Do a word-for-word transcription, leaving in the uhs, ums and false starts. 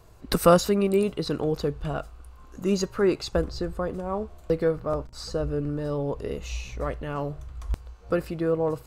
The first thing you need is an auto pet. These are pretty expensive right now. They go about seven mil ish right now. But if you do a lot of